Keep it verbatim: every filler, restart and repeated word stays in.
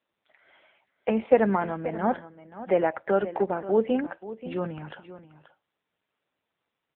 Es hermano menor del actor Cuba Gooding junior